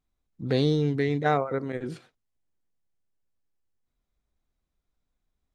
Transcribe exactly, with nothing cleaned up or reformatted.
Bem, bem da hora mesmo.